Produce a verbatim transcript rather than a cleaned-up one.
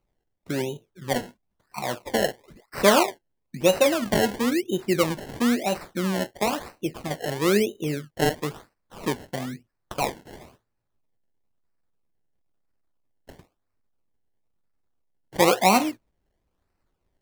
to the author. So the kind of body, if you don't see as in your course, it's not a really ill-purpose system problem. For n,